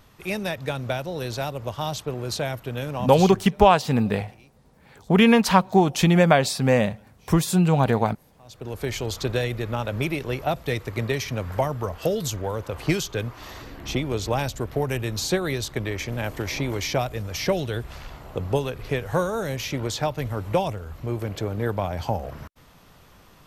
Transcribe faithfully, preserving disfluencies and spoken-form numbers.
너무도 기뻐하시는데 우리는 자꾸 주님의 말씀에 불순종하려고 합니다. Hospital officials today did not immediately update the condition of Barbara Holdsworth of Houston. She was last reported in serious condition after she was shot in the shoulder. The bullet hit her as she was helping her daughter move into a nearby home.